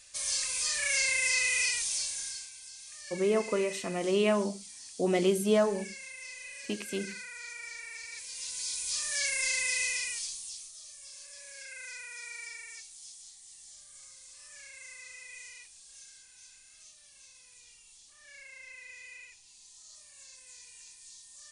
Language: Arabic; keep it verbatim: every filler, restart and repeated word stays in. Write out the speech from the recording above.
الجنوبية وكوريا الشمالية و... وماليزيا وفي كتير.